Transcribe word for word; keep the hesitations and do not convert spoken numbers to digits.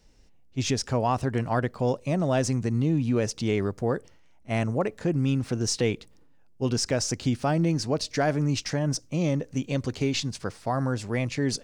He's just co-authored an article analyzing the new U S D A report and what it could mean for the state. We'll discuss the key findings, what's driving these trends, and the implications for farmers, ranchers,